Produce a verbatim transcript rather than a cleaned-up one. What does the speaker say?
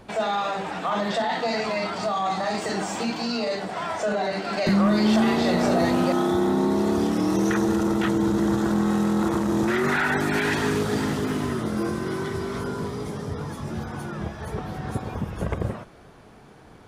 Uh, on the track, getting it uh, nice and sticky, and so that it can get great traction, so that it can get.